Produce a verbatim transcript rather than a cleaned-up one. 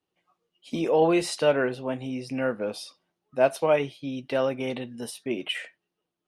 He always stutters when he's nervous, that's why he delegated the speech.